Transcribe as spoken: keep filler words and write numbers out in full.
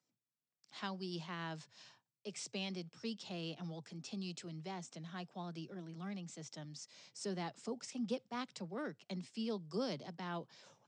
how we have expanded pre-K and will continue to invest in high-quality early learning systems so that folks can get back to work and feel good about